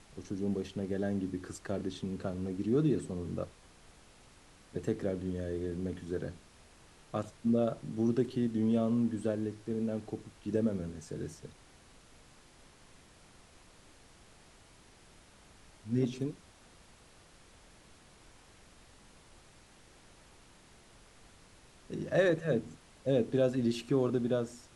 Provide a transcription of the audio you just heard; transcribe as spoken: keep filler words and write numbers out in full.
O çocuğun başına gelen gibi kız kardeşinin karnına giriyordu ya sonunda. Ve tekrar dünyaya gelmek üzere. Aslında buradaki dünyanın güzelliklerinden kopup gidememe meselesi. Ne için? E, Evet evet. Evet biraz ilişki orada biraz